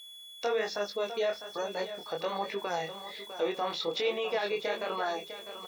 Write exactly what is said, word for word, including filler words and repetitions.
तब एहसास हुआ कि यार फ्रंट लाइफ तो खत्म हो चुका है, अभी तो हम सोचे ही नहीं कि आगे क्या करना है।